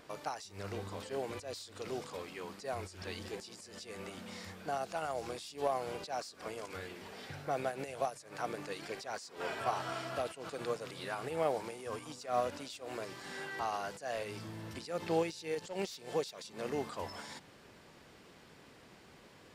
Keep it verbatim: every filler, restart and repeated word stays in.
大型的路口，所以我们在十个路口有这样子的一个机制建立。那当然，我们希望驾驶朋友们慢慢内化成他们的一个驾驶文化，要做更多的礼让。另外，我们也有义交弟兄们啊、呃，在比较多一些中型或小型的路口。